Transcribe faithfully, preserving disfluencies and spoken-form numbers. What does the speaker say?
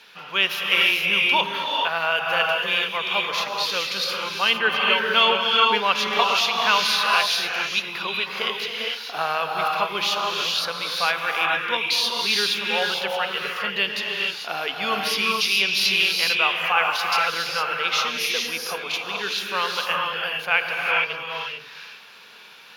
with a new book uh, that we are publishing. So just a reminder, if you don't know, we launched a publishing house actually the week COVID hit. Uh, we've published I don't know, seventy-five or eighty books, leaders from all the different independent uh, U M C, G M C, and about five or six other denominations that we publish leaders from. And in fact, I'm going and